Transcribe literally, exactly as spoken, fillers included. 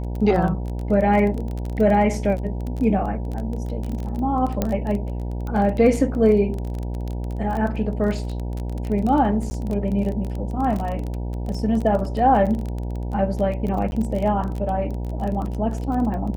Yeah. Um, but I, but I started, you know, I, I was taking time off, or I, I uh, basically, uh, after the first three months where they needed me full time, I, as soon as that was done, I was like, you know, I can stay on, but I, I want flex time, I want